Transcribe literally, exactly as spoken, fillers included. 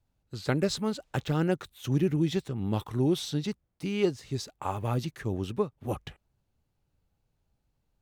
زنڈس منٛز اچانک ژُورِ روٗزِتھ مخلوق سٕنزِ تیز ہِس آوازِ كھیووُس بہٕ ووٹھ ۔